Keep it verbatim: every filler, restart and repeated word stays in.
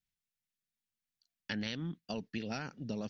Anem al Pilar de la